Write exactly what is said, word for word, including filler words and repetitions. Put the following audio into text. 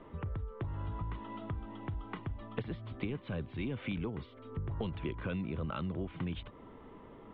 Es ist derzeit sehr viel los und wir können Ihren Anruf nicht